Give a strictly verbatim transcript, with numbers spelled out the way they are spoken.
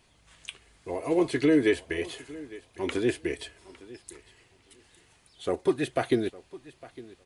Right, I want to glue this bit onto this bit. So put this back in the